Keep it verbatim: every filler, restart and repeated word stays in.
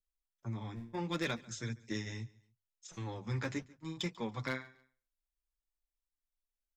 あの、日本語でラップするって、その文化的に結構バカ